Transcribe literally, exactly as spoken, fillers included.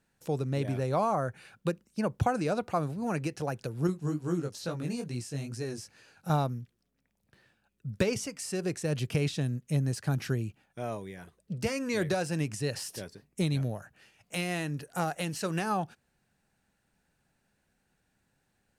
than maybe yeah. they are. But, you know, part of the other problem, if we want to get to like the root, root, root of so many of these things is um, basic civics education in this country. Oh, yeah. Dang near right. doesn't exist doesn't. anymore. Yeah. And, uh, and so now